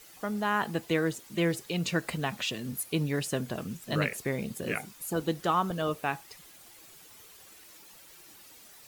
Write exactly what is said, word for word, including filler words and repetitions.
from that, that there's there's interconnections in your symptoms and right. experiences. Yeah. So the domino effect